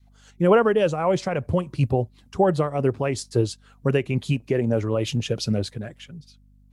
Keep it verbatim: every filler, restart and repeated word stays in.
you know, whatever it is, I always try to point people towards our other places where they can keep getting those relationships and those connections.